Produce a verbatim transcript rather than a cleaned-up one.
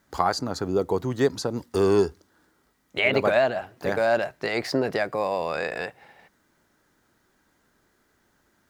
pressen og så videre. Går du hjem sådan, øh? Ja, det gør jeg da. Det ja. gør jeg da. Det er ikke sådan, at jeg går... Øh...